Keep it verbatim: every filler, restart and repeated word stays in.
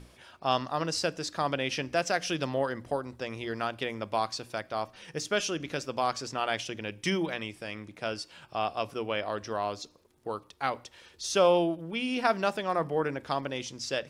Um, I'm going to set this combination. That's actually the more important thing here, not getting the box effect off, especially because the box is not actually going to do anything because uh, of the way our draws worked out. So we have nothing on our board in a combination set